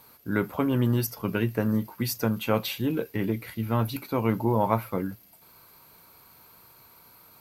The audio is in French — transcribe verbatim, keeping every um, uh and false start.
Le Premier ministre britannique Winston Churchill et l'écrivain Victor Hugo en raffolent.